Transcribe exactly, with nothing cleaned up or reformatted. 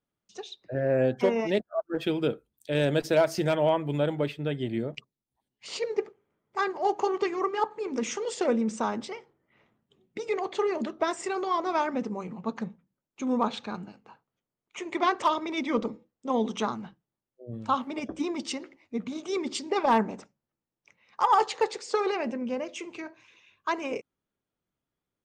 Ee, çok ee, net anlaşıldı. Ee, mesela Sinan Oğan bunların başında geliyor. Şimdi ben o konuda yorum yapmayayım da şunu söyleyeyim sadece. Bir gün oturuyorduk. Ben Sinan Oğan'a vermedim oyumu. Bakın. Cumhurbaşkanlığında. Çünkü ben tahmin ediyordum ne olacağını. Hmm. Tahmin ettiğim için ve bildiğim için de vermedim. Ama açık açık söylemedim gene. Çünkü hani